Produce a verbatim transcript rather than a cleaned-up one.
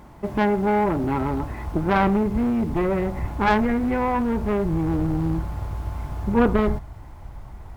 Saivona, Zanizide, Ayayom, Zeni, Buddha.